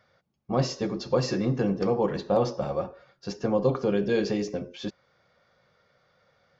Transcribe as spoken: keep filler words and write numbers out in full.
Mass tegutseb asjade internetilaboris päevast päeva, sest tema doktoritöö seisneb süsteemi